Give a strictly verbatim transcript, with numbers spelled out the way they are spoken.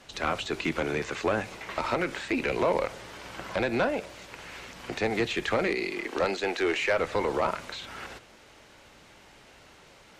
Tops still keep underneath the flag. A hundred feet or lower. And at night. When ten gets you twenty, runs into a shadow full of rocks.